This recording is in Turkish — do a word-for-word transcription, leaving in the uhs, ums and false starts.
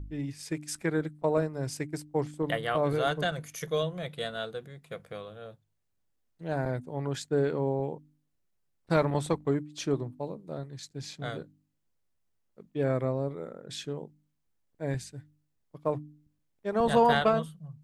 sekiz kerelik falan, yani sekiz Ya, porsiyonluk ya kahve yapabilir. zaten küçük olmuyor ki, genelde büyük yapıyorlar, evet. Yani onu işte o termosa koyup içiyordum falan da, hani işte Evet. şimdi bir aralar e, şey oldu. Neyse. Bakalım. Yine o Ya zaman ben termos